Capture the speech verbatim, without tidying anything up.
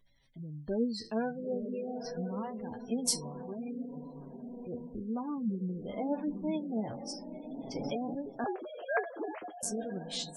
And in those earlier years when I got into a ring, it blinded me to everything else, to every other consideration.